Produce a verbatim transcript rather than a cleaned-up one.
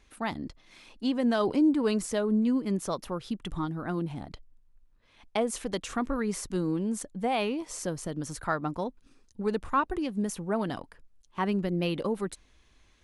friend, even though in doing so new insults were heaped upon her own head. As for the trumpery spoons, they, so said Missus Carbuncle, were the property of Miss Roanoke, having been made over to